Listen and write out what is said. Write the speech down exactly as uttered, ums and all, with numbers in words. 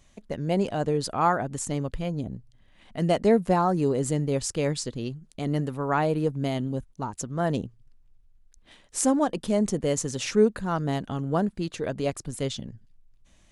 that many others are of the same opinion, and that their value is in their scarcity and in the variety of men with lots of money. Somewhat akin to this is a shrewd comment on one feature of the exposition.